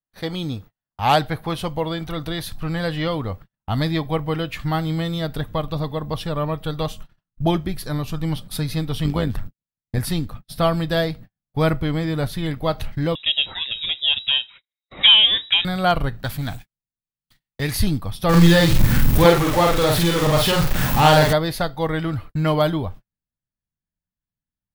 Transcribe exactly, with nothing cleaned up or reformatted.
Gemini. Al pescuezo por dentro el tres, Prunella Giouro. A medio cuerpo el ocho, Mani Meni. A tres cuartos de cuerpo cierra marcha el dos, Bullpix en los últimos seiscientos cincuenta. El cinco, Stormy Day. Cuerpo y medio la sigue el cuatro, Lock en la recta final. El cinco, Stormy Day. Cuerpo y cuarto la sigue la agrupación. A la cabeza corre el uno, Novalúa.